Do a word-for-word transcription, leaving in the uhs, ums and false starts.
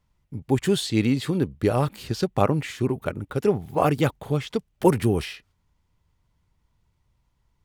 بہٕ چھس سیریز ہنٛد بیٛاکھ حصہٕ پرُن شروع کرنہٕ خٲطرٕ واریاہ خۄش تہٕ پرجوش۔